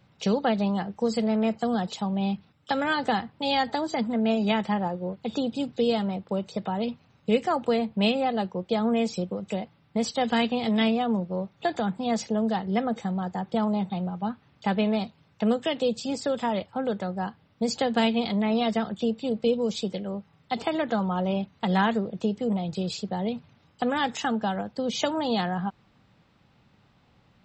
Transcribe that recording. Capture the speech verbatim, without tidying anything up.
ဂျိုးဘိုင်ဒန်ကကိုယ်စားလှယ်မဲသုံးရာခြောက်မဲသမ္မတကနှစ်ရာသုံးဆယ်နှစ်မဲရထားတာကိုအတည်ပြုပေးရမယ့်ပွဲဖြစ်ပါတယ်။ရွေးကောက်ပွဲမဲရလဒ်ကိုပြောင်းလဲစေဖို့အတွက်မစ္စတာဘိုင်ဒန်အနိုင်ရမှုကိုလွှတ်တော်နှစ်ရပ်စလုံးကလက်မခံမှသာပြောင်းလဲနိုင်မှာပါ။ဒါပေမဲ့ဒီမိုကရက်တွေကြီးစိုးထားတဲ့အောက်လွှတ်တော်ကမစ္စတာဘိုင်ဒန်အနိုင်ရကြောင်းအတည်ပြုပေးဖို့ရှိတယ်လို့အထက်လွှတ်တော်မှာလည်းအလားတူအတည်ပြုနိုင်ခြေရှိပါတယ်။သမ္မတထရမ့်ကတော့သူရှုံးနေရတာဟာ